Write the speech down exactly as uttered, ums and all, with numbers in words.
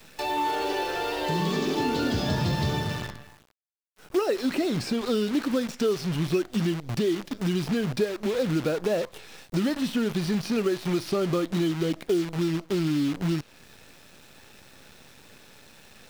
Right, okay, so uh, Nickelplate Stellations was like, you know, dead. There was no doubt whatever about that. The register of his incineration was signed by, you know, like, uh, Will, uh, Will...